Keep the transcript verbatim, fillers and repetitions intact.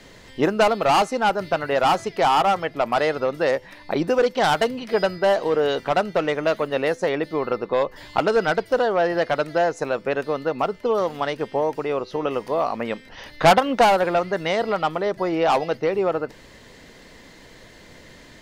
இருந்தாலும் ராசிநாதன் தன்னுடைய ராசிக்கு ஆறாம் வீட்டில் மறையிறது வந்து இதுவரைக்கும் அடங்கி கிடந்த ஒரு கடன் தொல்லைகளை கொஞ்சம் லேசாக எழுப்பி விடுறதுக்கோ அல்லது நடுத்தர வயதை கடந்த சில பேருக்கு வந்து மருத்துவமனைக்கு போகக்கூடிய ஒரு சூழலுக்கோ அமையும். கடன்காரர்களை வந்து நேரில் நம்மளே போய் அவங்க தேடி வர்றதுக்கு